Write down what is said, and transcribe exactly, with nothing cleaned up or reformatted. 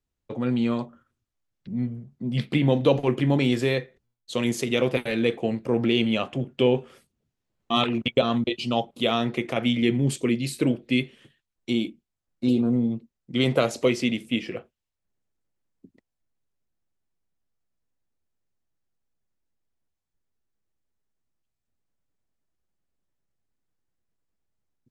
come il mio, mh, il primo- dopo il primo mese sono in sedia a rotelle con problemi a tutto, mal di gambe, ginocchia, anche caviglie e muscoli distrutti e, e non- diventa poi sì difficile.